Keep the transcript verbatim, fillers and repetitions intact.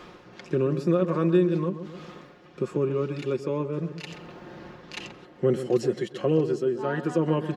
Genau, wir müssen einfach anlehnen, genau. Bevor die Leute hier gleich sauer werden. Meine Frau sieht natürlich toll aus, jetzt sage ich das auch mal auf die